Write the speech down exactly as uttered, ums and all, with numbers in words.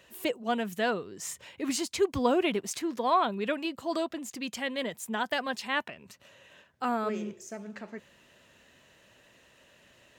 fit one of those. It was just too bloated. It was too long. We don't need cold opens to be ten minutes. Not that much happened. Um, Wait, seven covered...